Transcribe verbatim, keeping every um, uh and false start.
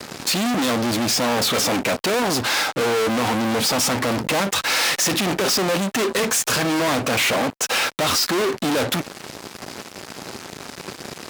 né en dix-huit cent soixante-quatorze, euh, mort en mille neuf cent cinquante-quatre. C'est une personnalité extrêmement attachante parce qu'il a tout